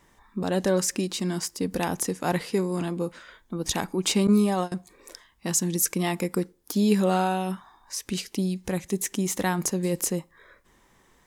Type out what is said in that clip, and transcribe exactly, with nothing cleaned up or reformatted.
badatelské činnosti, práci v archivu nebo, nebo třeba k učení, ale já jsem vždycky nějak jako tíhla spíš k té praktické stránce věci.